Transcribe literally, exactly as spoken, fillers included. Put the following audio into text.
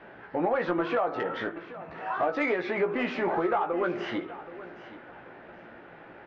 我们为什么需要节制？啊，这个也是一个必须回答的问题。